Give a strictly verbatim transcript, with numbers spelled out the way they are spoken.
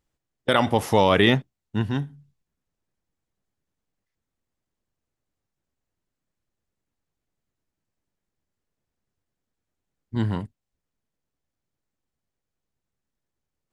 Era un po' fuori. Mhm. Mhm.